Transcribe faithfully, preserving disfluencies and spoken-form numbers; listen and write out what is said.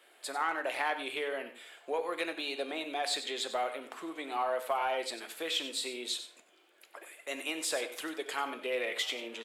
It's an honor to have you here, and what we're going to be, the main message is about improving R F Is and efficiencies and insight through the Common Data Exchange.